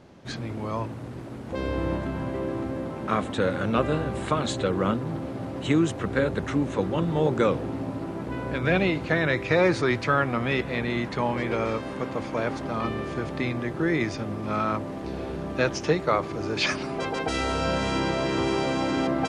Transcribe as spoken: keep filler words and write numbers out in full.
Functioning well. After another faster run, Hughes prepared the crew for one more go. And then he kind of casually turned to me and he told me to put the flaps down fifteen degrees, and uh, that's takeoff position.